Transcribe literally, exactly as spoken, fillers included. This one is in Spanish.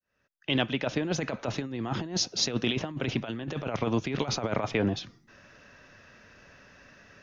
En aplicaciones de captación de imágenes se utilizan principalmente para reducir las aberraciones.